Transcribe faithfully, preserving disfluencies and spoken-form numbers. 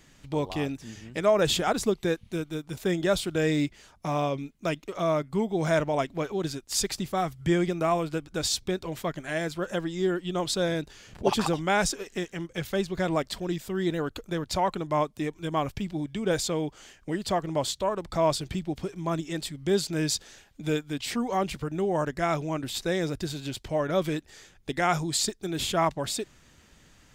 book and mm-hmm. and all that shit. I just looked at the the, the thing yesterday. Um, like uh, Google had about like what what is it, sixty-five billion dollars that that's spent on fucking ads every year. You know what I'm saying? Which wow. is a massive. And, and Facebook had like twenty-three, and they were they were talking about the, the amount of people who do that. So when you're talking about startup costs and people putting money into business, the the true entrepreneur, the guy who understands that this is just part of it, the guy who's sitting in the shop or sitting